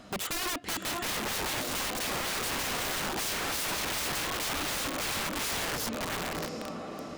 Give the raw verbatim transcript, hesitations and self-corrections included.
try to pick up